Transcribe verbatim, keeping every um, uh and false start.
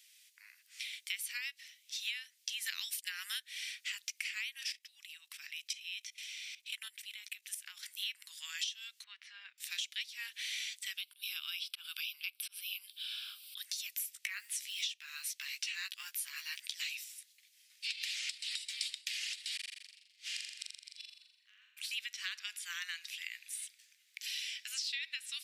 Deshalb hier diese Aufnahme hat keine Studioqualität. Hin und wieder gibt es auch Nebengeräusche, kurze Versprecher. Da bitten wir euch, darüber hinwegzusehen. Und jetzt ganz viel Spaß bei Tatort Saarland live. Liebe Tatort Saarland-Fans, es ist schön, dass so